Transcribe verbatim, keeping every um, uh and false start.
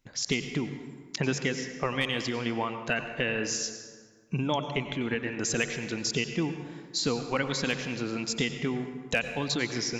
state two. In this case, Armenia is the only one that is not included in the selections in state two. So whatever selections is in state two, that also exists in